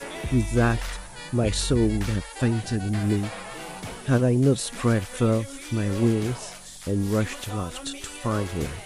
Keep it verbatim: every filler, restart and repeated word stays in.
With that, my soul had fainted in me. Had I not spread forth my wings and rushed aloft to find her,